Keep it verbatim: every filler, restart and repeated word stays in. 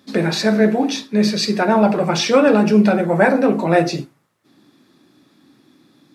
Per a ser rebuts necessitaran l'aprovació de la Junta de Govern del Col·legi.